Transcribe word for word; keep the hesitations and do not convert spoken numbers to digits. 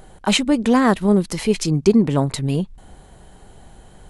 I should be glad one of the fifteen didn't belong to me.